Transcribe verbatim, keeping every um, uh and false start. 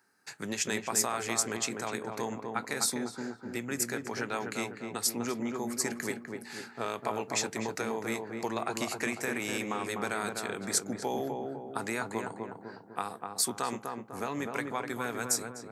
V dnešnej pasáži sme čítali o tom, aké sú biblické požiadavky na služobníkov v cirkvi. Pavol píše Timoteovi, podľa akých kritérií má vyberať biskupov a diakonov. A sú tam veľmi prekvapivé veci.